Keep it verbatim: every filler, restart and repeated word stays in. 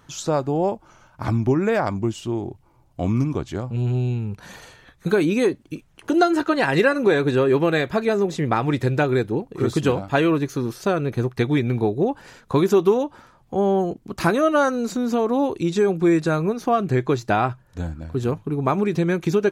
수사도 안 볼래 안 볼 수 없는 거죠. 음, 그러니까 이게 끝난 사건이 아니라는 거예요, 그죠? 이번에 파기환송심이 마무리된다 그래도 그렇습니다. 그죠? 바이오로직스 수사는 계속 되고 있는 거고 거기서도 어 당연한 순서로 이재용 부회장은 소환될 것이다. 네, 네. 그죠? 그리고 마무리되면 기소될